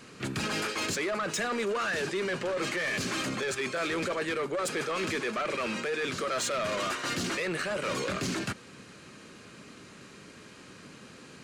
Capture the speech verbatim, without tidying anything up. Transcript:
Se llama Tell Me Why, dime por qué. Desde Italia, un caballero guaspetón que te va a romper el corazón. Ben Harrow.